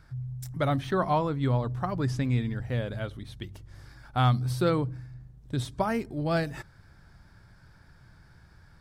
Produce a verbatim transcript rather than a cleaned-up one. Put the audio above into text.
But I'm sure all of you all are probably singing it in your head as we speak. Um, so despite what